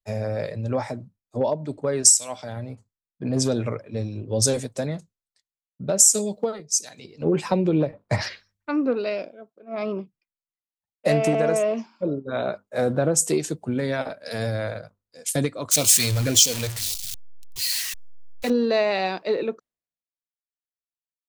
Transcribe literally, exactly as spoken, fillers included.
آآ إن الواحد هو قبضه كويس صراحة يعني بالنسبة للر للوظايف التانية، بس هو كويس، يعني نقول الحمد لله. الحمد لله، ربنا يعينك. أنتِ درستِ آآ والّا آآ درستِ إيه في الكلية آآ فادِك أكتر في مجال شغلِك؟ ال الإلك